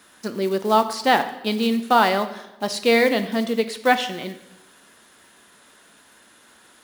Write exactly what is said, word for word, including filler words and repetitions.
with lockstep, Indian file, a scared and hunted expression in